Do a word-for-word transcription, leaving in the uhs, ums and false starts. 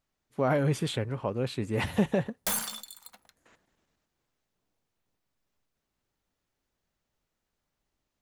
不玩游戏省出好多时间。